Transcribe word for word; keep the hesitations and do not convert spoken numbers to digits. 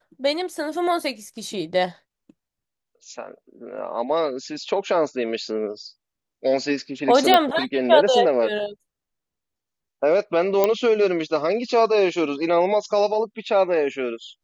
Benim sınıfım on sekiz kişiydi. Sen, ama siz çok şanslıymışsınız. on sekiz kişilik sınıf Hocam hangi Türkiye'nin çağda neresinde var? yaşıyoruz? Evet, ben de onu söylüyorum işte. Hangi çağda yaşıyoruz? İnanılmaz kalabalık bir çağda yaşıyoruz.